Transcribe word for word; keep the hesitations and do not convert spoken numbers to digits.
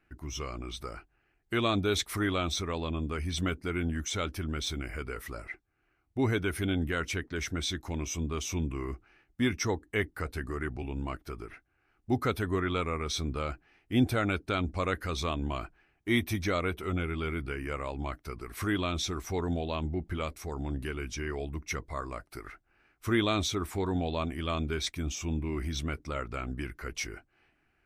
uzağınızda. Elon Desk freelancer alanında hizmetlerin yükseltilmesini hedefler. Bu hedefinin gerçekleşmesi konusunda sunduğu birçok ek kategori bulunmaktadır. Bu kategoriler arasında internetten para kazanma, e-ticaret önerileri de yer almaktadır. Freelancer Forum olan bu platformun geleceği oldukça parlaktır. Freelancer Forum olan Elon Desk'in sunduğu hizmetlerden birkaçı.